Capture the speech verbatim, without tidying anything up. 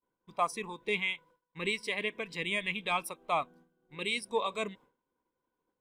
मुतासिर होते हैं। मरीज चेहरे पर झुर्रियाँ नहीं डाल सकता। मरीज को अगर